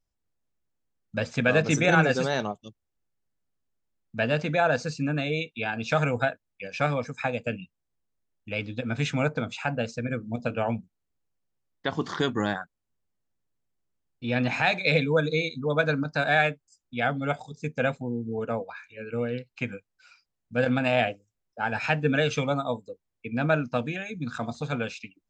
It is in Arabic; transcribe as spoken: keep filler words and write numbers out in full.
بس اه بدات بس بيه ده من على اساس، زمان اعتقد. بدات بيه على اساس ان انا ايه يعني شهر وه... يعني شهر واشوف حاجه تانيه، لان ما فيش مرتب، ما فيش حد هيستمر بالمرتب ده عمره. تاخد خبره يعني. يعني حاجه ايه اللي هو الايه اللي هو بدل ما انت قاعد يا عم روح خد ستة آلاف وروح، يعني اللي هو ايه كده، بدل ما انا قاعد على حد ما الاقي شغلانه افضل. انما الطبيعي من خمستاشر ل عشرين.